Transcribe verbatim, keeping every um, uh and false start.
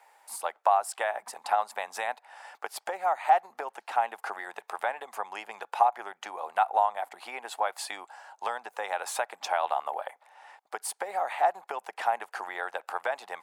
like Boz Scaggs and Townes Van Zandt, but Spehar hadn't built the kind of career that prevented him from leaving the popular duo not long after he and his wife Sue learned that they had a second child on the way. But Spehar hadn't built the kind of career that prevented him